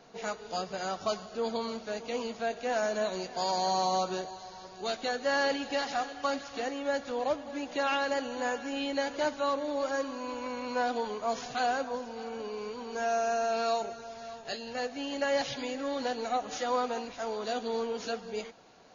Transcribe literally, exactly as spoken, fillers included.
الحق فأخذتهم فكيف كان عقاب وكذلك حقت كلمة ربك على الذين كفروا أنهم أصحاب النار الذين يحملون العرش ومن حوله يسبحون